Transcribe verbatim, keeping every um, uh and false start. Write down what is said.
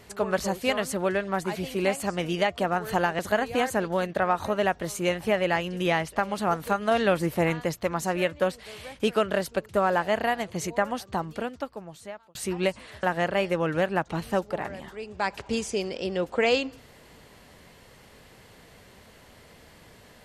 Las conversaciones se vuelven más difíciles a medida que avanza la guerra. Gracias al buen trabajo de la presidencia de la India, estamos avanzando en los diferentes temas abiertos y con respecto a la guerra necesitamos tan pronto como sea posible la guerra y devolver la paz a Ucrania.